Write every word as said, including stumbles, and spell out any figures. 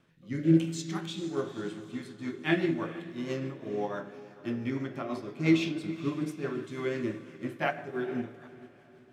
Union construction workers refused to do any work in or in new McDonald's locations, improvements they were doing, and in fact, they were in the